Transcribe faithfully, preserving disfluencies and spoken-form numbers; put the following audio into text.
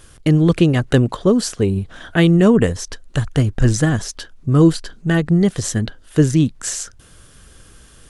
In looking at them closely, I noticed that they possessed most magnificent physiques.